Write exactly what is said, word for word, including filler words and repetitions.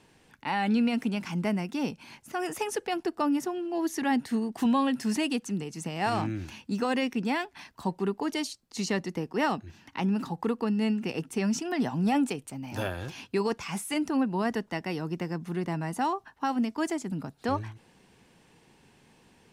아니면 그냥 간단하게 생수병 뚜껑에 송곳으로 한 두 구멍을 두세 개쯤 내주세요. 음. 이거를 그냥 거꾸로 꽂아주셔도 되고요. 아니면 거꾸로 꽂는 그 액체형 식물 영양제 있잖아요. 네. 요거 다 쓴 통을 모아뒀다가 여기다가 물을 담아서 화분에 꽂아주는 것도 음.